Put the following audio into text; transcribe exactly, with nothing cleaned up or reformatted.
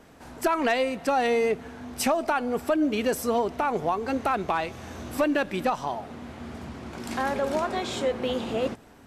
将来在球蛋分离的时候，蛋黄跟蛋白分得比较好。Uh, the water should be heated.